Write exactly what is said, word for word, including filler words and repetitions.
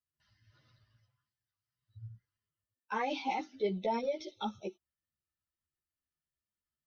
I have the diet of a